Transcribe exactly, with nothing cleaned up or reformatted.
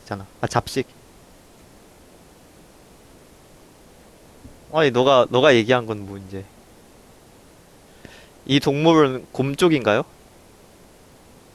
있잖아. 아, 잡식. 아니, 너가, 너가 얘기한 건 뭐, 이제. 이 동물은 곰 쪽인가요?